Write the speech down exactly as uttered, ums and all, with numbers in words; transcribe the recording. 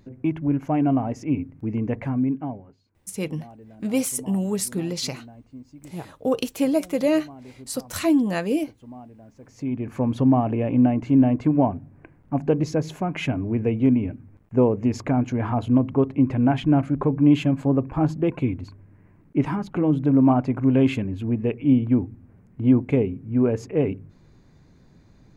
It will finalize it within the coming hours. Siden, hvis noe skulle skje. Ja. Og i tillegg til det, så trenger vi Somaliland succeeded from Somalia in nineteen ninety-one after dissatisfaction with the Union. Though this country has not got international recognition for the past decades, it has close diplomatic relations with the E U, U K, U S A,